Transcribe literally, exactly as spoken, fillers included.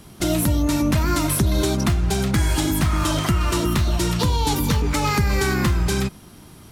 Wir singen das Lied. eins, zwei, drei, vier, Häschenalarm.